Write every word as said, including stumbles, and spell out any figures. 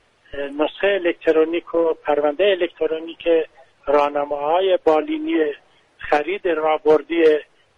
نسخه الکترونیک و پرونده الکترونیک راهنماهای بالینی خرید راهبردی